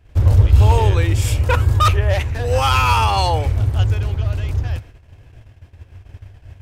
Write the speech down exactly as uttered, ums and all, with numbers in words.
Holy, Holy shit! shit. Wow!